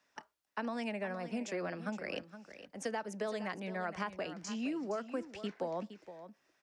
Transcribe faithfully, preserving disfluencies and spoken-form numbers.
I'm only going to go to my pantry when I'm hungry. And so that was building that new neural pathway. Do you work with people